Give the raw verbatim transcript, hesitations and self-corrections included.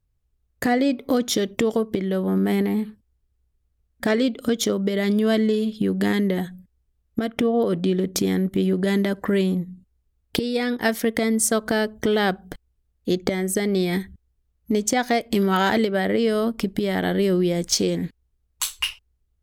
Khalid Aucho tuko pi lobo mene. Khalid Aucho obedo anywali Uganda ma tuko odilo tyen pi Uganda Cranes ki Young African Soccer Club i Tanzania ni cake i mwaka alip aryo ki pyera aryo wiye acel.